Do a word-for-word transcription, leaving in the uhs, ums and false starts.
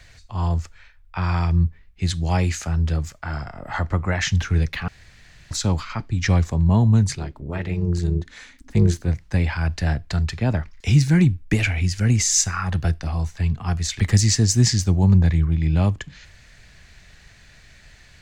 of um, his wife and of uh, her progression through the camp. So happy, joyful moments like weddings and things that they had uh, done together. He's very bitter. He's very sad about the whole thing, obviously, because he says this is the woman that he really loved.